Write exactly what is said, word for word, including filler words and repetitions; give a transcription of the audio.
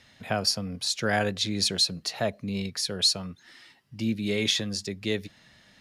have some strategies or some techniques or some deviations to give